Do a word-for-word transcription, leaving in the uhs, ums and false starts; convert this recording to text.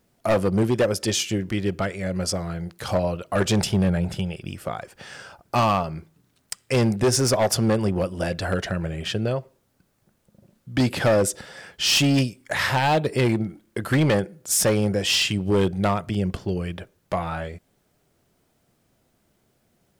of a movie that was distributed by Amazon called Argentina nineteen eighty-five. Um, and this is ultimately what led to her termination, though, because she had an agreement saying that she would not be employed by